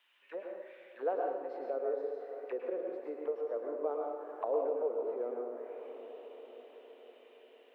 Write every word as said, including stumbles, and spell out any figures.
las necesidades de tres distritos que agrupan a una población